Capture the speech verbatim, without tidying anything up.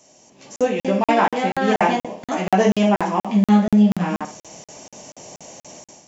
So you don't mind lah, can be lah, another name lah, hor. Another name. Ah.